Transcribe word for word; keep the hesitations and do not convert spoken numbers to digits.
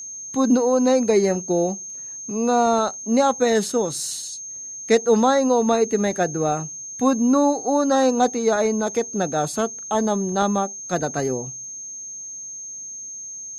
Puno na yung gayam ko, nga ni Apesos, ket umay nga umay iti may kadwa, puno unay nga tiyain na ket nagasat, anam namak kadatayo.